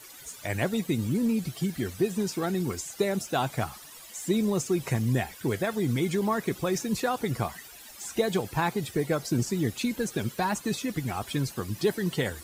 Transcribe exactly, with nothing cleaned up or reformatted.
and everything you need to keep your business running with Stamps dot com. Seamlessly connect with every major marketplace and shopping cart. Schedule package pickups and see your cheapest and fastest shipping options from different carriers.